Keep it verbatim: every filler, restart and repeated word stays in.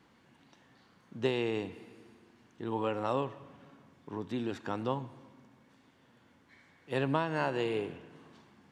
del gobernador Rutilio Escandón, hermana de